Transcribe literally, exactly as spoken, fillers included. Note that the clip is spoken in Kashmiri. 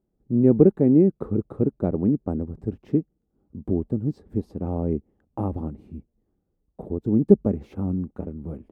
نیبرٕ کنہِ کھٕر کھٕر کروٕنۍ پنہٕ ؤتھٕر چھِ بوٗتن ہٕنز پھِسراے آوان ہی، کھوژوٕنۍ تہٕ پریشان کرن وٲلۍ۔